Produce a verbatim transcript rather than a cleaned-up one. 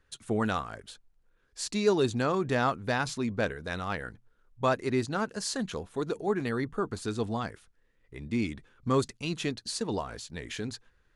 for knives. Steel is no doubt vastly better than iron, but it is not essential for the ordinary purposes of life. Indeed, most ancient civilized nations